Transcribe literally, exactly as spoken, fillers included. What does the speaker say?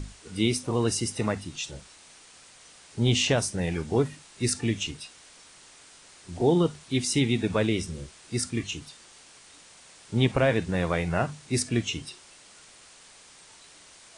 действовала систематично. Несчастная любовь исключить. Голод и все виды болезней исключить. Неправедная война исключить.